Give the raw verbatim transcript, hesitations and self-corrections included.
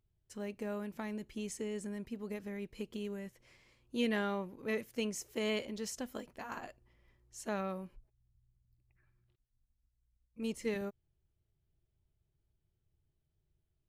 to like go and find the pieces, and then people get very picky with, you know, if things fit and just stuff like that. So, me too.